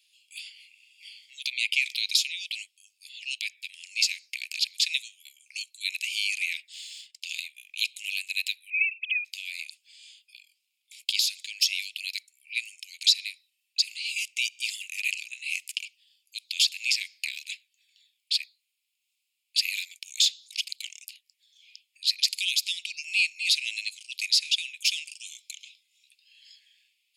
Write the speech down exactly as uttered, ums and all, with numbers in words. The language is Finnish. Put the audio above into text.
muutamia kertoja tässä on joutunut lopettamaan nisäkkäitä, esimerkiksi niin loukkuja näitä hiiriä tai ikkunan lentäneitä tai kissan kynsiin joutuneita linnunpoikasia, niin se on heti ihan erilainen hetki ottaa sitä nisäkkäältä se, se elämä pois kuin sitä kalalta. Sitten kalasta on tullut niin, niin sellainen niin kuin rutiini, se on, se on, se on ruokaa.